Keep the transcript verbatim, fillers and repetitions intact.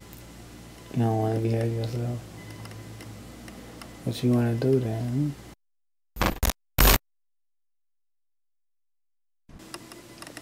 You don't want to behave yourself. What you want to do then?